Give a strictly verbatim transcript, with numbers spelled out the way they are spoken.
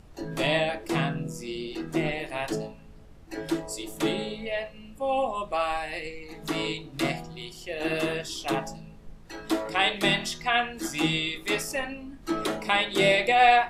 Wer kann sie erraten? Sie fliehen vorbei wie nächtliche Schatten. Kein Mensch kann sie wissen, kein Jäger